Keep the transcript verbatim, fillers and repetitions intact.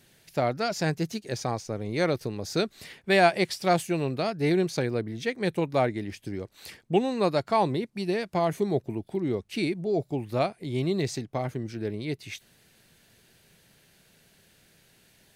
miktarda sentetik esansların yaratılması veya ekstrasyonunda devrim sayılabilecek metodlar geliştiriyor. Bununla da kalmayıp bir de parfüm okulu kuruyor ki bu okulda yeni nesil parfümcülerin yetiştiği